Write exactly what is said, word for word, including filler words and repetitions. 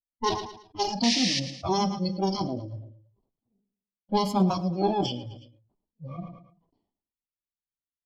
Ela me trabalhou com a formada biologia.